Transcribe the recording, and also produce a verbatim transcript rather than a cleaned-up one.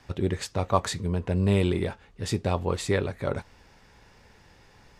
tuhatyhdeksänsataakaksikymmentäneljä ja sitä voi siellä käydä